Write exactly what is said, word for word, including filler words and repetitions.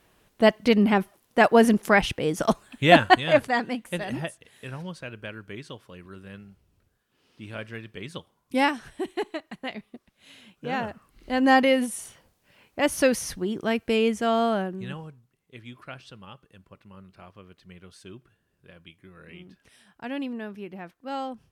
that didn't have that wasn't fresh basil. Yeah, yeah. If that makes and sense. It, had, it almost had a better basil flavor than dehydrated basil. Yeah. yeah. Yeah. And that is that's so sweet like basil. And you know, if you crushed them up and put them on top of a tomato soup, that'd be great. Mm. I don't even know if you'd have well,